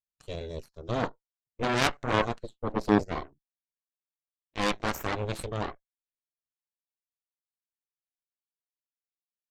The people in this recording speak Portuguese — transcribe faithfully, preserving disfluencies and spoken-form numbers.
que ele estudou, não é a prova que os professores dão. É passar no vestibular.